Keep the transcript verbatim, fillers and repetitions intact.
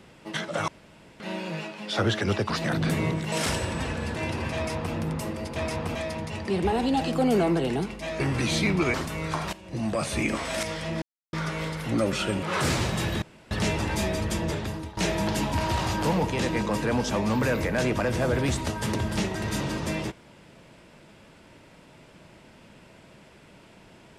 Sabes que no te costearte. Mi hermana vino aquí con un hombre, ¿no? Invisible. Un vacío. Un ausente. ¿Cómo quiere que encontremos a un hombre al que nadie parece haber visto?